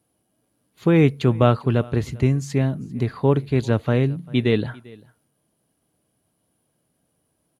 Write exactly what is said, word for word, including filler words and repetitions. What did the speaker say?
Fue hecho bajo la presidencia de Jorge Rafael Videla.